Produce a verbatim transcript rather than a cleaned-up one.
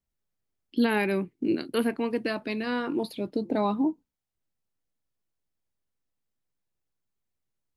Claro, no, o sea, como que te da pena mostrar tu trabajo.